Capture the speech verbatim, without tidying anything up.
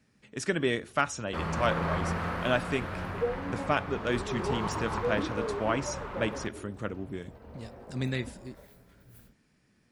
It's going to be a fascinating title race, and I think the fact that those two teams still have to play each other twice makes it for incredible viewing. Yeah, I mean they've